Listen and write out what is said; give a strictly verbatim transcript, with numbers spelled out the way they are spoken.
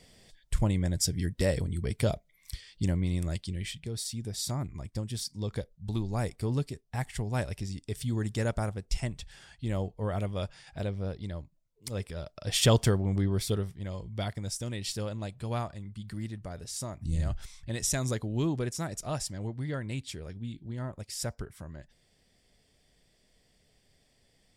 twenty minutes of your day when you wake up. You know, meaning like, you know, you should go see the sun. Like, don't just look at blue light. Go look at actual light. Like, if you were to get up out of a tent, you know, or out of a, out of a, you know, like a, a shelter when we were sort of, you know, back in the Stone Age still, and like go out and be greeted by the sun, yeah. you know, and it sounds like woo, but it's not. It's us, man. We're, we are nature. Like we, we aren't like separate from it.